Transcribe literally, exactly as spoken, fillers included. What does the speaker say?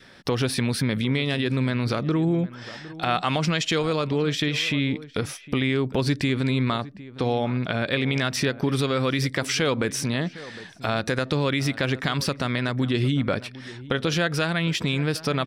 to, že si musíme vymieňať jednu menu za druhú. A, a možno ešte oveľa dôležitejší vplyv pozitívny má to eliminácia kurzového rizika všeobecne, a teda toho rizika, že kam sa tá mena bude hýbať. Pretože ak zahraničný investor